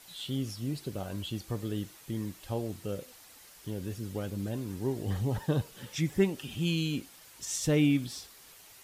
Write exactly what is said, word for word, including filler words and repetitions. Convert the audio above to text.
she's used to that, and she's probably been told that, you know, this is where the men rule. Do you think he saves